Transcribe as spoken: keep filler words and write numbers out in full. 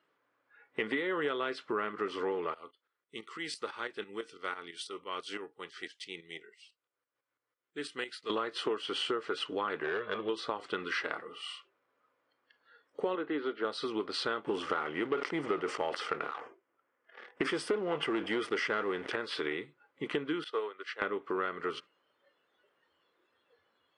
In the arealized parameters rollout, increase the height and width values to about zero point one five meters. This makes the light source's surface wider and will soften the shadows. Quality is adjusted with the sample's value, but leave the defaults for now. If you still want to reduce the shadow intensity, you can do so in the shadow parameters.